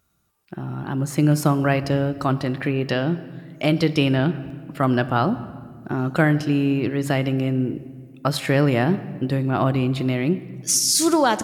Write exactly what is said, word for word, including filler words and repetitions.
Uh, I'm a singer songwriter, content creator, entertainer from Nepal, uh, currently residing in Australia, doing my audio engineering. सुरुवात